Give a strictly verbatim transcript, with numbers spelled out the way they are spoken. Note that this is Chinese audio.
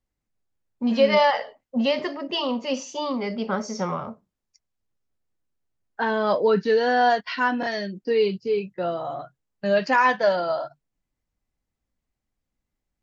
你觉得嗯你觉得这部电影最吸引的地方是什么？呃，我觉得他们对这个哪吒的